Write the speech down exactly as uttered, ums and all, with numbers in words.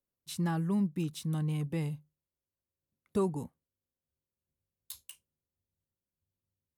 na Loon Beach nọ n'ebe Togo.